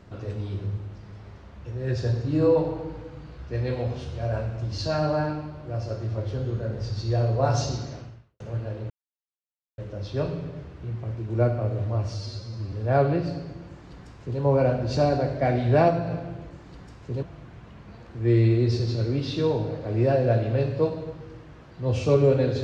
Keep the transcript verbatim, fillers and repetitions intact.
tenido. En ese sentido, tenemos garantizada la satisfacción de una necesidad básica, como es la alimentación, en particular para los más vulnerables. Tenemos garantizada la calidad de ese servicio, la calidad del alimento, no solo en el